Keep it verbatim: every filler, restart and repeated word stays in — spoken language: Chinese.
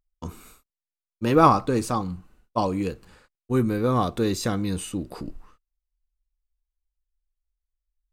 没办法对上抱怨，我也没办法对下面诉苦。